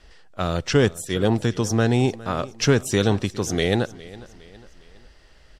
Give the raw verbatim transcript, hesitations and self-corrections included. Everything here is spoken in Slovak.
A čo je cieľom tejto zmeny a čo je cieľom týchto zmien?